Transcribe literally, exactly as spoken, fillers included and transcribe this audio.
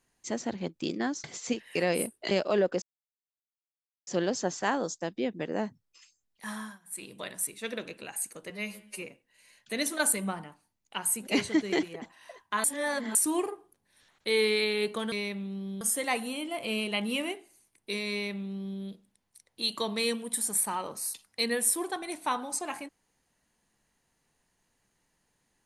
Esas argentinas, sí, creo yo. Eh, o lo que son los asados también, ¿verdad? Ah, sí, bueno, sí, yo creo que clásico. Tenés que, tenés una semana, así que yo te diría, Azul Sur, eh, con, eh, no sé, la hiela, eh, la nieve, eh, y comé muchos asados. En el sur también es famoso la gente